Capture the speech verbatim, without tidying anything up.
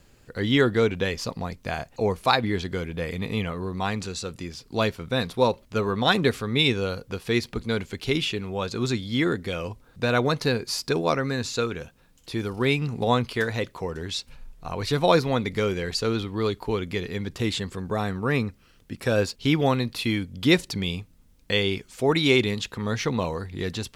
a year ago today, something like that, or five years ago today. And, you know, it reminds us of these life events. Well, the reminder for me, the, the Facebook notification was, it was a year ago that I went to Stillwater, Minnesota, to the Ring Lawn Care headquarters, uh, which I've always wanted to go there. So it was really cool to get an invitation from Brian Ring because he wanted to gift me a forty-eight inch commercial mower. He had just